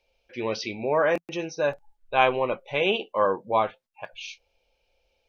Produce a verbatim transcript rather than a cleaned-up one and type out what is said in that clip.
If you want to see more engines that, that I want to paint or watch